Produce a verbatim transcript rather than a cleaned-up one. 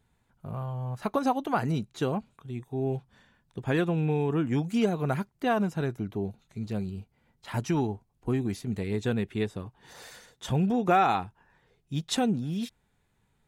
어, 사건 사고도 많이 있죠. 그리고 또 반려동물을 유기하거나 학대하는 사례들도 굉장히 자주 보이고 있습니다. 예전에 비해서. 정부가 이천이십